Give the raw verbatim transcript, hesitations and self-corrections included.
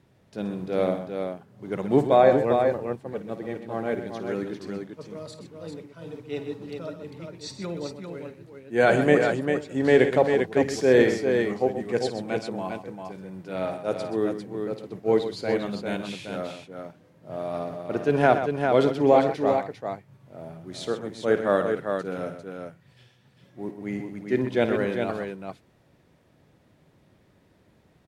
And uh, uh, we're going to move by it, learn, learn from it. Another game tomorrow night against a really good, really good team. Playing the kind of game that he thought he could steal one for you. Yeah, he made, yeah, he made, he made a couple of big saves. I hope he gets momentum off it. And uh, that's where, that's where, that's what the boys were saying on the bench. Uh, uh, but it didn't happen. Didn't happen. It wasn't through lack of try. Uh, we certainly played hard. Played hard. But, uh, we we didn't generate enough.